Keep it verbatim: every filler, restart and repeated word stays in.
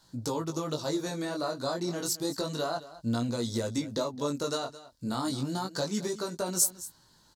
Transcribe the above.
ದೊಡ್ಡ ದೊಡ್ಡ ಹೈವೇ ಮ್ಯಾಲ ಗಾಡಿ ನಡೆಸ್ಬೇಕಂದ್ರ ನಂಗ ಯದಿ ಡಬ್ ಅಂತದ. ನಾ ಇನ್ನ ಕಲಿಬೇಕಂತ ಅನಸ್